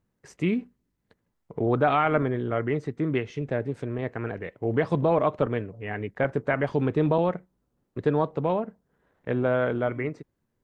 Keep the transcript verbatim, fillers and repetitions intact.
اكس تي، وده اعلى من ال أربعين ستين ب عشرين تلاتين في المية كمان اداء، وبياخد باور اكتر منه. يعني الكارت بتاعي بياخد ميتين باور، ميتين واط باور. ال ال أربعين